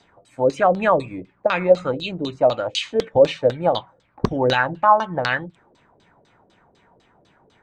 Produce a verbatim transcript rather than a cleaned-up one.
佛教庙宇大约和印度教的湿婆神庙普兰巴南